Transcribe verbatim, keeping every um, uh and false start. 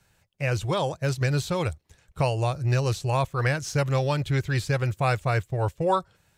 as well as Minnesota. Call Nilles Law Firm at seven oh one, two three seven, five five four four.